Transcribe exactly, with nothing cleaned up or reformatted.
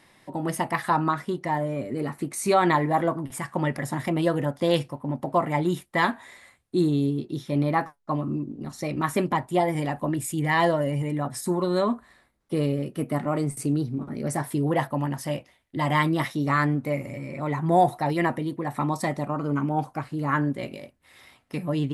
como esa caja mágica de, de la ficción al verlo quizás como el personaje medio grotesco, como poco realista, y, y genera como, no sé, más empatía desde la comicidad o desde lo absurdo que, que terror en sí mismo. Digo, esas figuras como, no sé, la araña gigante, eh, o la mosca. Había una película famosa de terror de una mosca gigante que, que hoy